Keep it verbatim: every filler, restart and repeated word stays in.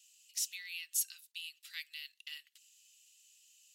experience of being pregnant and